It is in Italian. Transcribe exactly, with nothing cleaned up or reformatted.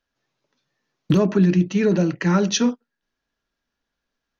Dopo il ritiro dal calcio